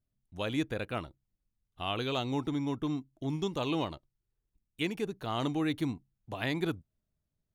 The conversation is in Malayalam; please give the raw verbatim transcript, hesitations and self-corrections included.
വലിയ തിരക്കാണ്, ആളുകൾ അങ്ങോട്ടും ഇങ്ങോട്ടും ഉന്തും തള്ളുമാണ്, എനിക്കത് കാണുമ്പോഴേക്കും ഭയങ്കര